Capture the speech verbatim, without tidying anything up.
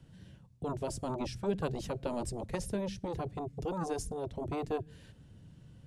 Und was man gespürt hat, ich habe damals im Orchester gespielt, habe hinten drin gesessen in der Trompete